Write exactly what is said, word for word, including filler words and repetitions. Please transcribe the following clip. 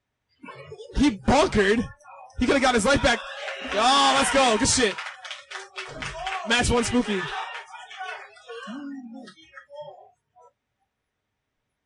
He bunkered. He could have got his life back. Oh, let's go. Good shit. Match one, Spoofy.